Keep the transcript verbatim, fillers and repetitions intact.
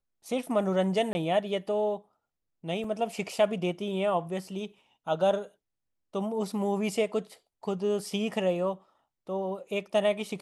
सिर्फ मनोरंजन नहीं यार, ये तो नहीं मतलब शिक्षा भी देती ही है ऑब्वियसली। अगर तुम उस मूवी से कुछ खुद सीख रहे हो तो एक तरह की